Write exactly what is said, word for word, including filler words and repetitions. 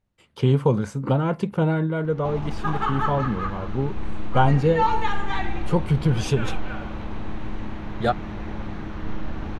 Keyif alırsın. Ben artık Fenerlilerle dalga geçtiğimde keyif almıyorum abi. Bu bence çok kötü bir şey. Ya